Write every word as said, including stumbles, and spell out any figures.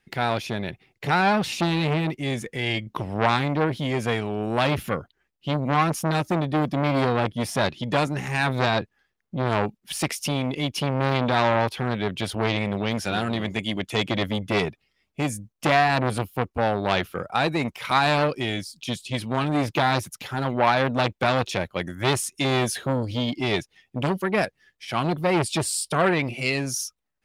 Kyle Shanahan. Kyle Shanahan is a grinder. He is a lifer. He wants nothing to do with the media, like you said. He doesn't have that, you know, sixteen, eighteen million dollars alternative just waiting in the wings, and I don't even think he would take it if he did. His dad was a football lifer. I think Kyle is just, he's one of these guys that's kind of wired like Belichick. Like, this is who he is. And don't forget, Sean McVay is just starting his